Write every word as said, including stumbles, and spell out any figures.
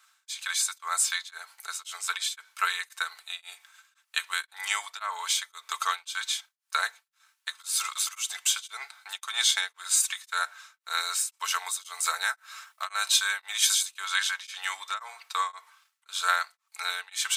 kiedyś sytuację, gdzie zarządzaliście projektem i jakby nie udało się go dokończyć, tak? Jakby z, z różnych przyczyn, niekoniecznie jakby stricte e, z poziomu zarządzania, ale czy mieliście coś takiego, że jeżeli się nie udał, to że e, mieliście